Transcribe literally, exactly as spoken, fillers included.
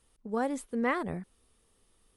What is the matter?